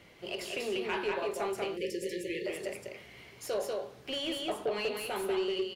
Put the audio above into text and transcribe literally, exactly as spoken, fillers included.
extremely happy about something which is realistic. So, so please appoint somebody